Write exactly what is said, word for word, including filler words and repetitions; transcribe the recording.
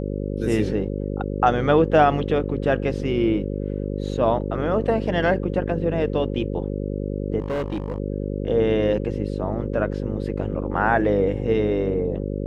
Sí, Decime. sí. A, a mí me gusta mucho escuchar que si son, a mí me gusta en general escuchar canciones de todo tipo, de todo tipo. Eh, que si son tracks, músicas normales, eh,